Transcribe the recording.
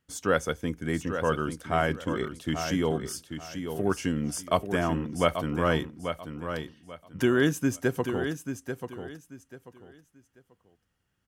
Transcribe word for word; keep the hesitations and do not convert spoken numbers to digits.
stress. I think that Agent stress, Carter is tied to to Shield's to Shield's fortunes, up, down, left, up, and down, right, left and right. Left and there is this difficult. There is this difficult. There is this difficult.